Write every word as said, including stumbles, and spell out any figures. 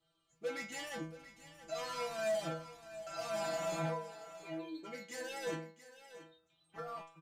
Let me get it. Uh, uh, let me get it.